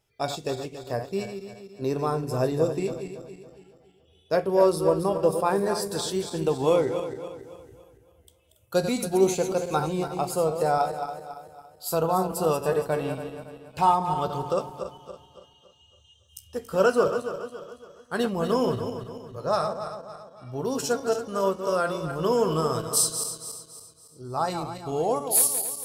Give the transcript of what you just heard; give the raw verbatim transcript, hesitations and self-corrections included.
अशी त्याची ख्याती निर्माण झाली होती. That was one of the finest sheep in the world. कधीच बुडू शकत नाही असं त्या सर्वांचं त्या ठिकाणी ठाम मत होतं. ते खरंच होतं आणि म्हणून बघा बुडू शकत नव्हतं आणि म्हणूनच लाईफ बोट्स